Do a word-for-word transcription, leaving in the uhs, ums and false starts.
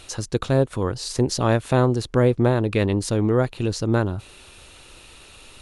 has declared for us, since I have found this brave man again in so miraculous a manner.